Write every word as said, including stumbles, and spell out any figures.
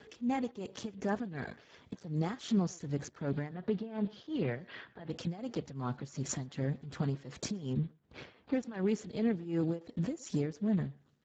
Connecticut Kid Governor. It's a national civics program that began here by the Connecticut Democracy Center in twenty fifteen. Here's my recent interview with this year's winner.